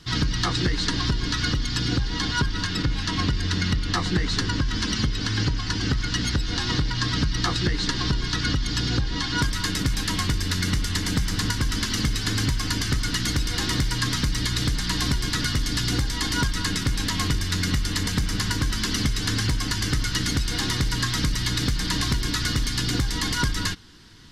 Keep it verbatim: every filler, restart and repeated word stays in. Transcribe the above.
House Nation. House Nation. House Nation.